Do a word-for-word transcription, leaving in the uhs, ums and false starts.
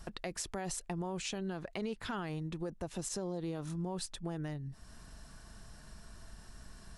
express emotion of any kind with the facility of most women.